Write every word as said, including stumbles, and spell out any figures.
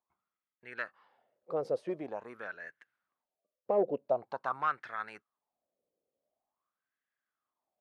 niille kansan syville riveille, että paukuttanut tätä mantraa niin